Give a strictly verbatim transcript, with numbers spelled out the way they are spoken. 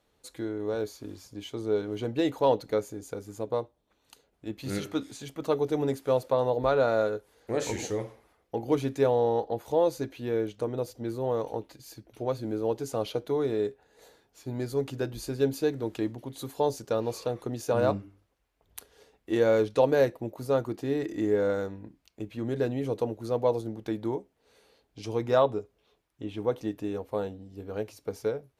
Parce que ouais, c'est c'est des choses. Euh, j'aime bien y croire en tout cas, c'est c'est assez sympa. Et puis si je Mm. peux, si je peux te raconter mon expérience paranormale, euh, Ouais, je en suis gros, chaud. en gros j'étais en, en France et puis euh, je dormais dans cette maison. euh, hantée- c'est- pour moi c'est une maison hantée, c'est un château et c'est une maison qui date du seizième siècle, donc il y a eu beaucoup de souffrance. C'était un ancien commissariat. Mm. Et euh, je dormais avec mon cousin à côté et, euh, et puis au milieu de la nuit j'entends mon cousin boire dans une bouteille d'eau. Je regarde et je vois qu'il était, enfin il y avait rien qui se passait.